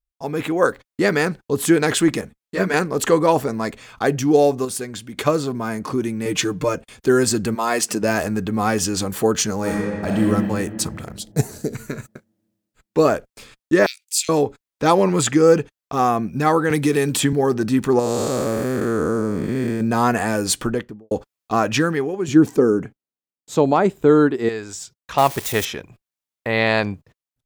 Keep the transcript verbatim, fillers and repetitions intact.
I'll make it work. Yeah, man, let's do it next weekend. Yeah, man, let's go golfing. Like, I do all of those things because of my including nature, but there is a demise to that, and the demise is, unfortunately, I do run late sometimes. But, yeah, so that one was good. Um, now we're going to get into more of the deeper level, non as predictable. Uh, Jeremy, what was your third? So my third is competition. And